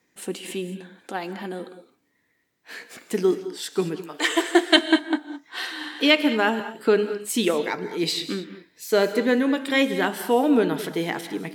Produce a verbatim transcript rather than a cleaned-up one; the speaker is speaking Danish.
få de fine drenge herned. Det lød skummelt. Erik han var kun ti år gammel ish. Mm. Så det bliver nu Margrethe, der er formynder for det her, fordi man